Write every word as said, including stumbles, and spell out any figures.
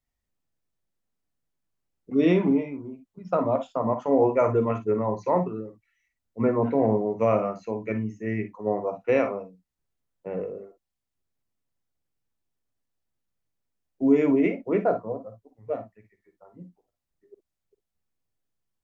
Oui, oui, oui, oui, ça marche, ça marche. On regarde le match demain ensemble. En même temps, on va s'organiser, comment on va faire. Euh, oui, oui, oui, d'accord, d'accord. On va appeler quelques amis.